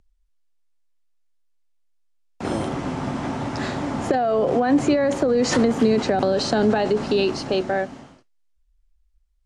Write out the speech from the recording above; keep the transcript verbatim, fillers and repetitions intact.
So once your solution is neutral, as shown by the pH paper,